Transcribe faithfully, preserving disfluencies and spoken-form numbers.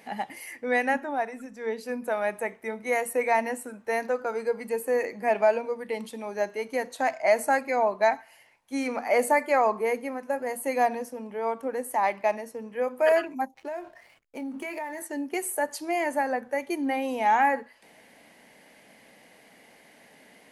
मैं ना तुम्हारी सिचुएशन समझ सकती हूँ कि ऐसे गाने सुनते हैं तो कभी कभी जैसे घर वालों को भी टेंशन हो जाती है कि अच्छा ऐसा क्या होगा, कि ऐसा क्या हो गया कि मतलब ऐसे गाने सुन रहे हो और थोड़े सैड गाने सुन रहे हो, पर मतलब इनके गाने सुन के सच में ऐसा लगता है कि नहीं यार।